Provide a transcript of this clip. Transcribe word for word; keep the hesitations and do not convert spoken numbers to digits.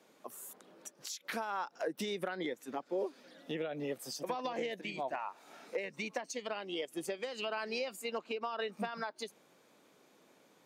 Çka ti i vran njerëzit apo? I vran njerëzit. Vallahi e dita. E dita që vran njerëzit, se veç vran njerëzit nuk i marrin femna që